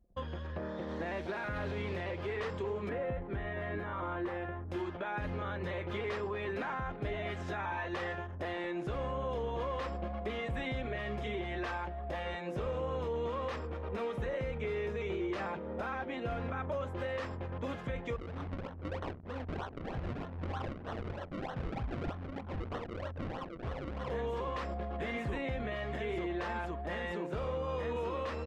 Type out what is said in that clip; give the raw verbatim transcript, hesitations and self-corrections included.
Nèg la lui nèg tout met men en l'air. Tout Batman nèg will not make Charlie. Enzo, busy men killer. Enzo, no say guerilla. Babylon va poster, tout fait que oh, busy men killer. Enzo.